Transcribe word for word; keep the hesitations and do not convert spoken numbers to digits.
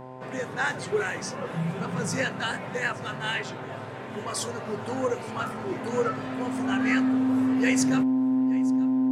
Propriedades rurais, para fazer da terraplanagem, uma suinocultura, uma avicultura, confinamento, e a escapa.